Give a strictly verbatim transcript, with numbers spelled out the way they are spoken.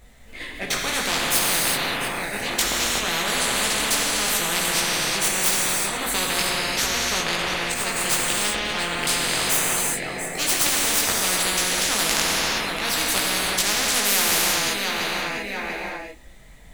A Twitter bot was fired within twenty-four hours of the flying discussing homophobic and transphobic sexist violent materials. These examples are largely internally as reflected in the